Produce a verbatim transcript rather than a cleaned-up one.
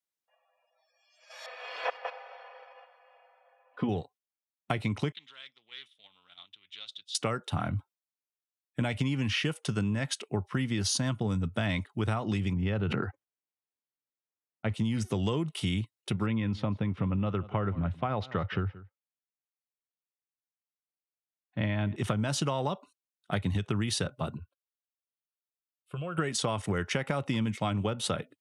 Cool. I can click and drag the waveform around to adjust its start time, and I can even shift to the next or previous sample in the bank without leaving the editor. I can use the load key to bring in something from another part of my file structure. And if I mess it all up, I can hit the reset button. For more great software, check out the ImageLine website.